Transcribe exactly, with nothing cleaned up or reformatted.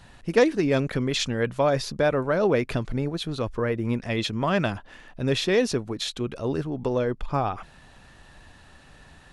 He gave the young commissioner advice about a railway company which was operating in Asia Minor, and the shares of which stood a little below par.